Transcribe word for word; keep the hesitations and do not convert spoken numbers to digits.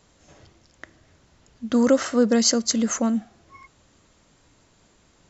дуров выбросил телефон